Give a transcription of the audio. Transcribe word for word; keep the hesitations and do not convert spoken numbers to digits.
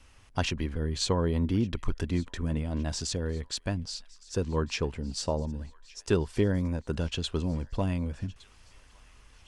"I should be very sorry indeed to put the Duke to any unnecessary expense," said Lord Chiltern solemnly, still fearing that the Duchess was only playing with him.